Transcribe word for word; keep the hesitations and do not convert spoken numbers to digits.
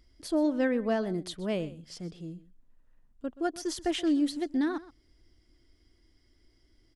"It's all very well in its way," said he, "but what's the special use of it now?"